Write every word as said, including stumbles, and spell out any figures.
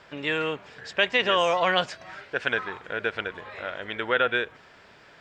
You spectate yes. or, or not? Definitely, uh, definitely. Uh, I mean, the weather, the,